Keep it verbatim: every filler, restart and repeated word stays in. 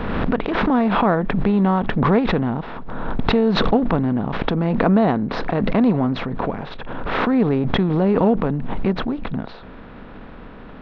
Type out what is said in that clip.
But if my heart be not great enough, 'tis open enough to make amends at anyone's request, freely to lay open its weakness.